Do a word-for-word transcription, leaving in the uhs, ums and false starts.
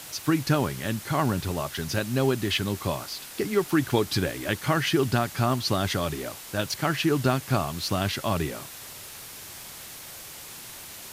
Free towing and car rental options at no additional cost. Get your free quote today at carshield.com slash audio. That's carshield.com slash audio.